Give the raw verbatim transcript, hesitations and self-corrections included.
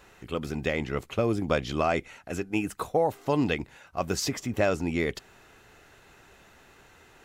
The club is in danger of closing by July as it needs core funding of the sixty thousand a year